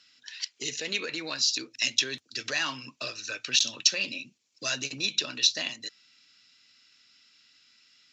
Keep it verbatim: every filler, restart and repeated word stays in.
If anybody wants to enter the realm of uh, personal training, well, they need to understand that